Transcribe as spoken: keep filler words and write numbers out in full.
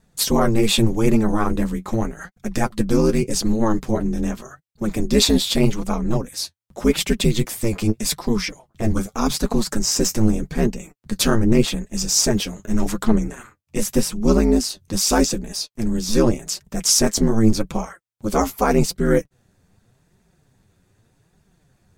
To our nation waiting around every corner, adaptability is more important than ever. When conditions change without notice, quick strategic thinking is crucial, and with obstacles consistently impending, determination is essential in overcoming them. It's this willingness, decisiveness, and resilience that sets Marines apart. With our fighting spirit,